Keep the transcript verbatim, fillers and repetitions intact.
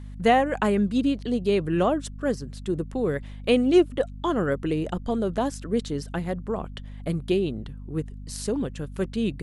There I immediately gave large presents to the poor, and lived honorably upon the vast riches I had brought and gained with so much of fatigue